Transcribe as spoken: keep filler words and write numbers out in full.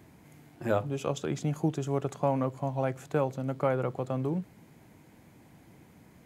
Ja. Dus als er iets niet goed is, wordt het gewoon ook gewoon gelijk verteld en dan kan je er ook wat aan doen.